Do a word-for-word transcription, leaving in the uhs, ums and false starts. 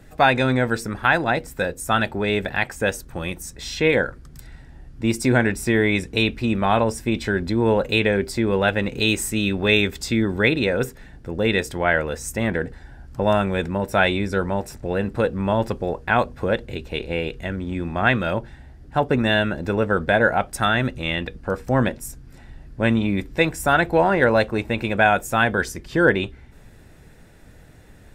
by going over some highlights that sonic wave access points share. These two hundred series A P models feature dual eight oh two eleven A C Wave two radios, the latest wireless standard, along with multi-user, multiple input, multiple output, aka M U MIMO, helping them deliver better uptime and performance. When you think SonicWall, you're likely thinking about cybersecurity.